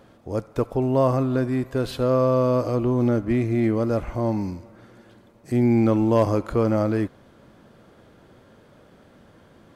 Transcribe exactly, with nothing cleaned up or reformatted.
واتقوا الله الذي تساءلون به والأرحام إن الله كان عليكم